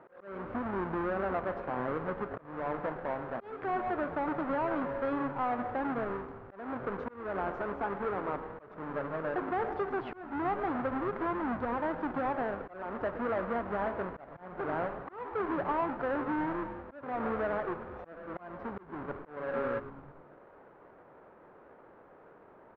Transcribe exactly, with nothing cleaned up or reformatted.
ที่มีเนื้อแล้วเราก็ฉายให้ทุกคนร้องพร้อมๆกันนี่ก็เป็น song we always sing on Sunday แล้วมันเป็นช่วงเวลาสั้นๆที่เรามาประชุมกันเท่านั้น That's just a short moment when we come and gather together หลังจากที่เราแยกย้ายกันกลับบ้านไปแล้ว After we all go home เรามีเวลาอีกวันที่จะอยู่กับตัวเราเอง